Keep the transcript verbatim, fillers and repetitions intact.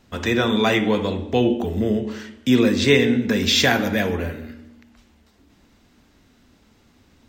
Meteren l'aigua del pou comú i la gent deixà de beure'n.